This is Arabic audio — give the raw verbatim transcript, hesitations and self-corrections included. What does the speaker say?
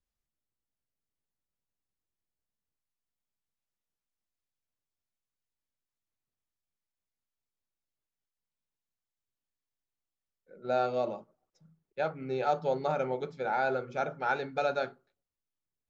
لا غلط. يا ابني أطول نهر موجود في العالم، مش عارف معالم بلدك؟